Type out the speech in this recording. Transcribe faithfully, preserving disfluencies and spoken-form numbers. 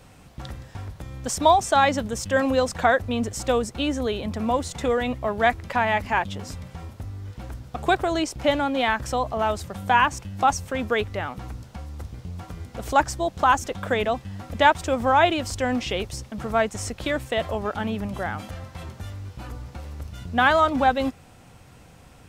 The small size of the stern wheels cart means it stows easily into most touring or wrecked kayak hatches. A quick release pin on the axle allows for fast, fuss-free breakdown. The flexible plastic cradle adapts to a variety of stern shapes and provides a secure fit over uneven ground. Nylon webbing